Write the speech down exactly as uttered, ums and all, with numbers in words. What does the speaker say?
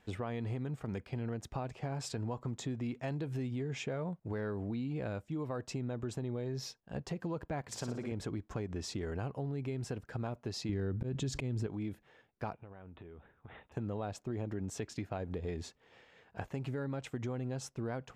This is Ryan Heyman from the Kin and Rinse podcast, and welcome to the end of the year show, where we, a few of our team members anyways, uh, take a look back at some of the games that we've played this year. Not only games that have come out this year, but just games that we've gotten around to within the last three hundred sixty-five days. Uh, thank you very much for joining us throughout